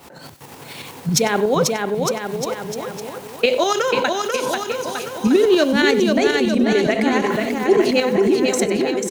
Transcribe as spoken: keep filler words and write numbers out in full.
jabo jabo e oɗo million ngaji nayi yimɓe Dakar ɓuri hewde yimɓe Sénégal